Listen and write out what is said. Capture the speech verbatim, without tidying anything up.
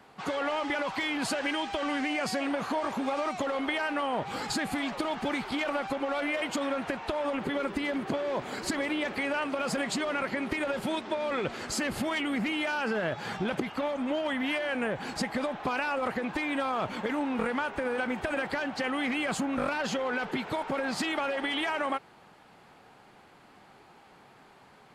Colombia a los quince minutos, Luis Díaz, el mejor jugador colombiano, se filtró por izquierda como lo había hecho durante todo el primer tiempo. Se venía quedando la selección argentina de fútbol. Se fue Luis Díaz, la picó muy bien, se quedó parado Argentina en un remate de la mitad de la cancha. Luis Díaz, un rayo, la picó por encima de Emiliano.